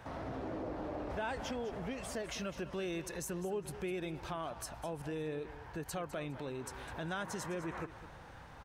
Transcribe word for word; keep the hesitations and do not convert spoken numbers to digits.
The actual root section of the blade is the load-bearing part of the, the turbine blade, and that is where we